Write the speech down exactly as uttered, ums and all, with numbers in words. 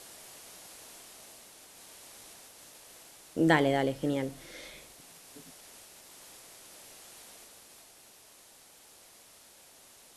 Dale, dale, genial.